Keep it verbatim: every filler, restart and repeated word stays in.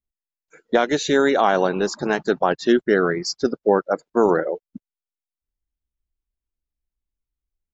Yagishiri Island is connected by two ferries to the port of Furu.